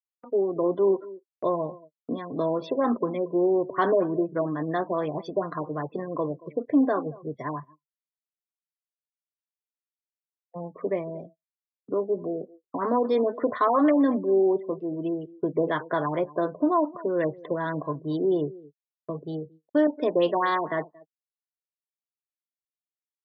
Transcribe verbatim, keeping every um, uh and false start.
하고 너도 어 그냥 너 시간 보내고 밤에 우리 그럼 만나서 야시장 가고 맛있는 거 먹고 쇼핑도 하고 그러자. 어 그래. 그러고 뭐 나머지는 그다음에는 뭐 저기 우리 그 내가 아까 말했던 토마호크 레스토랑 거기 거기 코요테 내가 나